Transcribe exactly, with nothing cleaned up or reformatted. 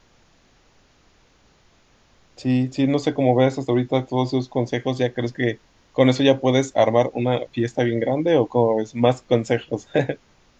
Sí, sí, no sé cómo ves hasta ahorita todos esos consejos. ¿Ya crees que con eso ya puedes armar una fiesta bien grande o cómo ves? Más consejos.